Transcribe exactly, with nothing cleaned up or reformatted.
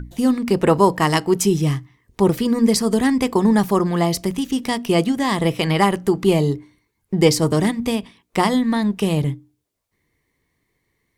que provoca la cuchilla. Por fin un desodorante con una fórmula específica que ayuda a regenerar tu piel. Desodorante Calm and Care.